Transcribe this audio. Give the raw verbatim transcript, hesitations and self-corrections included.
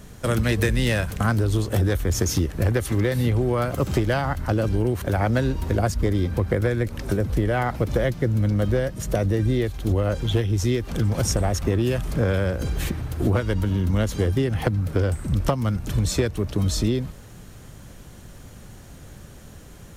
الميدانية عندها زوز أهداف أساسية. الهدف الأولاني هو اطلاع على ظروف العمل العسكريين، وكذلك الاطلاع والتأكد من مدى استعدادية وجاهزية المؤسسة العسكرية. وهذا بالمناسبة هذه نحب نطمن التونسيات والتونسيين